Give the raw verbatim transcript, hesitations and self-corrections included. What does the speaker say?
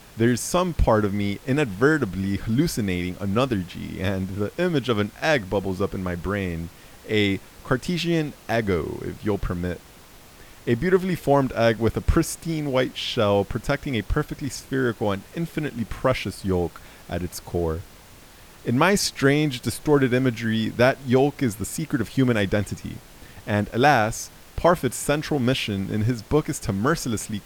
there's some part of me inadvertently hallucinating another G, and the image of an egg bubbles up in my brain, a Cartesian eggo, if you'll permit. A beautifully formed egg with a pristine white shell protecting a perfectly spherical and infinitely precious yolk at its core. In my strange, distorted imagery, that yolk is the secret of human identity, and alas, Parfit's central mission in his book is to mercilessly